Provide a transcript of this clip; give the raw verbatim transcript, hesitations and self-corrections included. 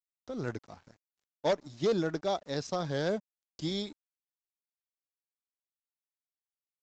तो लड़का है। और ये लड़का ऐसा है कि